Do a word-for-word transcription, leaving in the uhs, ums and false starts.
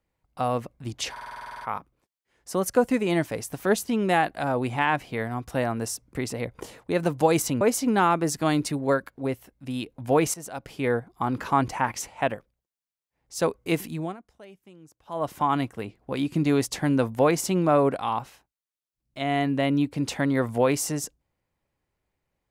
of the chop. So let's go through the interface. The first thing that uh, we have here, and I'll play on this preset here, we have the voicing. Voicing knob is going to work with the voices up here on Kontakt's header. So if you want to play things polyphonically, what you can do is turn the voicing mode off, and then you can turn your voices